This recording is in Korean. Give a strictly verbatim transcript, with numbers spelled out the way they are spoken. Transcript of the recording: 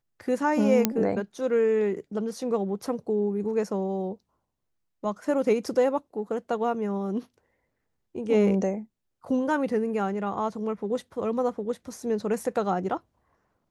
그 사이에 음, 그 네. 몇 주를 남자친구가 못 참고 미국에서 막 새로 데이트도 해봤고 그랬다고 하면 이게 음, 네. 공감이 되는 게 아니라 아 정말 보고 싶어 얼마나 보고 싶었으면 저랬을까가 아니라